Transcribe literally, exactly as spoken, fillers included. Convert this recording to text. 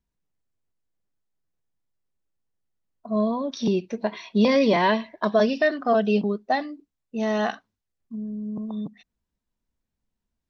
Oh gitu Kak. Iya ya, apalagi kan kalau di hutan ya, hmm,